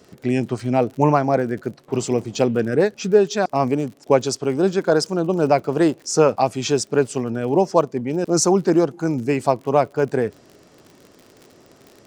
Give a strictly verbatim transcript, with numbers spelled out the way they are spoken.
clientul final mult mai mare decât cursul oficial B N R și de aceea am venit cu acest proiect de lege care spune, dom'le, dacă vrei să afișezi prețul în euro, foarte bine, însă ulterior când vei factura către